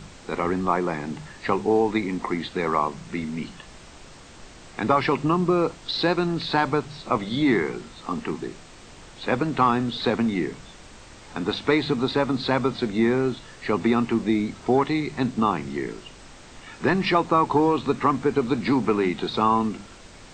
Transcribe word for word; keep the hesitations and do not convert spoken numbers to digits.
that are in thy land, shall all the increase thereof be meat. And thou shalt number seven Sabbaths of years unto thee, seven times seven years. And the space of the seven Sabbaths of years shall be unto thee forty and nine years. Then shalt thou cause the trumpet of the Jubilee to sound